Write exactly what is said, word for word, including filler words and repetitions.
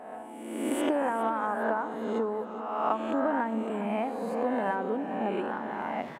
इसके अलावा आपका जो अक्टूबर नाइनटीन है उसको मिलादुन नबी।